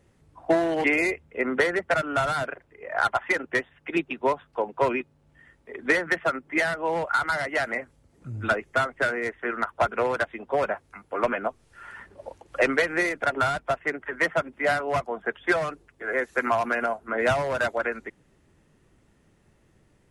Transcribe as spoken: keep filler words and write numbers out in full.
que en vez de trasladar a pacientes críticos con COVID desde Santiago a Magallanes, mm. la distancia debe ser unas cuatro horas, cinco horas, por lo menos, en vez de trasladar pacientes de Santiago a Concepción, que debe ser más o menos media hora, cuarenta